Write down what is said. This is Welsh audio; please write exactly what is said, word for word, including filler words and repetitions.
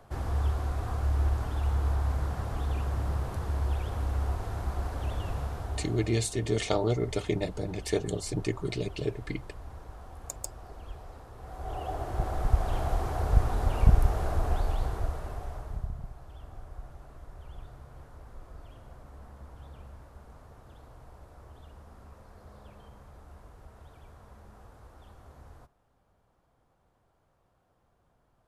Ti wedi astudio llawer o drychinebau naturiol sy'n digwydd ledled y byd.